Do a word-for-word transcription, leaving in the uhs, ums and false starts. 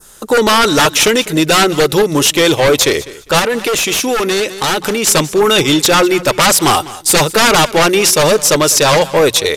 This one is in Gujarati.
બાળકોમાં લાક્ષણિક નિદાન વધુ મુશ્કેલ હોય છે કારણ કે શિશુઓને આંખની સંપૂર્ણ હિલચાલની તપાસમાં સહકાર આપવાની સહજ સમસ્યાઓ હોય છે.